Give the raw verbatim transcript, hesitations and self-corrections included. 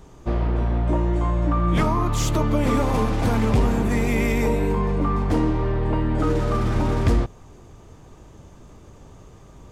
Лед, что поет о любви.